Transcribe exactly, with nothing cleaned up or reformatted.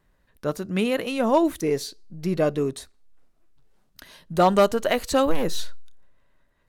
Dat het meer in je hoofd is die dat doet, dan dat het echt zo is.